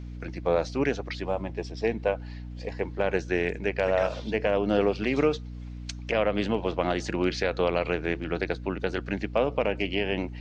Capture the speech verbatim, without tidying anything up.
Principado de Asturias, aproximadamente sesenta ejemplares de, de, cada, de cada uno de los libros, que ahora mismo pues van a distribuirse a toda la red de bibliotecas públicas del Principado para que lleguen